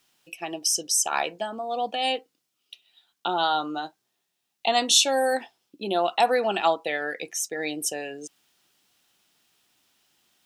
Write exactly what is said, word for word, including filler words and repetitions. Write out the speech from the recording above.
kind of subside them a little bit. Um, and I'm sure, you know, everyone out there experiences